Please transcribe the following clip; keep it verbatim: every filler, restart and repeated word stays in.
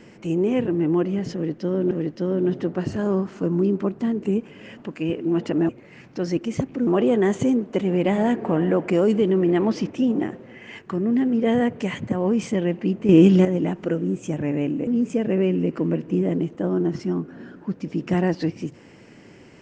Tener memoria sobre todo, sobre todo nuestro pasado fue muy importante porque nuestra memoria, entonces que esa memoria nace entreverada con lo que hoy denominamos Sistina, con una mirada que hasta hoy se repite, es la de la provincia rebelde. La provincia rebelde convertida en Estado-Nación justificara su existencia.